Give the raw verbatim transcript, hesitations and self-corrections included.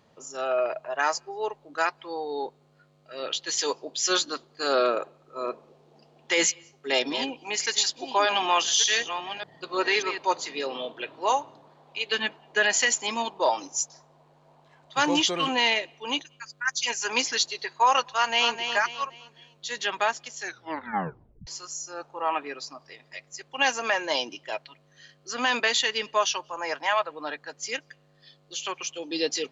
за разговор, когато ще се обсъждат тези проблеми. Мисля, че спокойно можеше да бъде и в по-цивилно облекло и да не, да не се снима от болницата. Това Доктор... нищо не, по никакъв начин за мислещите хора, това не е индикатор, че Джамбазки се е с коронавирусната инфекция. Поне за мен не е индикатор. За мен беше един пошъл панаир. Няма да го нарека цирк, защото ще обидя цирк.